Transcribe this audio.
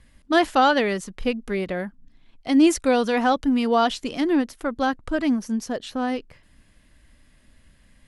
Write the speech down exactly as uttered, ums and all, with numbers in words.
My father is a pig breeder, and these girls are helping me wash the innards for black puddings and such like.